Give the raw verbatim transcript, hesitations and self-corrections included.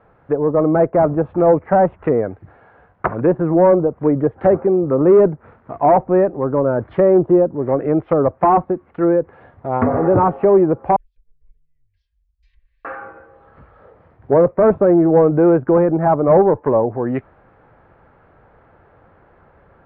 that we're going to make out of just an old trash can. And this is one that we've just taken the lid off it. We're going to change it. We're going to insert a faucet through it. Uh, and then I'll show you the parts. Well, the first thing you want to do is go ahead and have an overflow where you